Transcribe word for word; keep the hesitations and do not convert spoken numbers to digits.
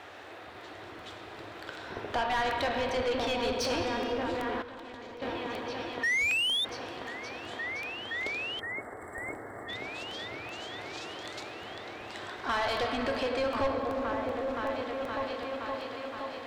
তো আমি আরেকটা ভেজে দেখিয়ে দিচ্ছি। আর এটা কিন্তু খেতেও খুব